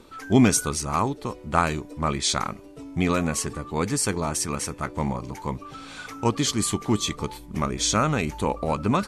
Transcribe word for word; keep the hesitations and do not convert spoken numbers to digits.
Umjesto za auto daju mališanu. Milena se također saglasila sa takvom odlukom. Otišli su kući kod mališana i to odmah,